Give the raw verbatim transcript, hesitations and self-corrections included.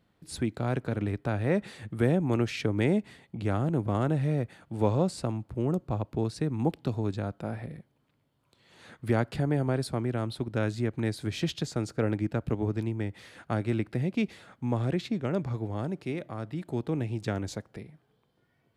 स्वीकार कर लेता है वह मनुष्य में ज्ञानवान है, वह संपूर्ण पापों से मुक्त हो जाता है। व्याख्या में हमारे स्वामी रामसुखदास जी अपने इस विशिष्ट संस्करण गीता प्रबोधिनी में आगे लिखते हैं कि महर्षिगण भगवान के आदि को तो नहीं जान सकते,